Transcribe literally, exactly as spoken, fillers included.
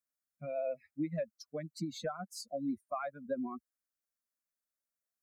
Uh, we had twenty shots, only five of them on.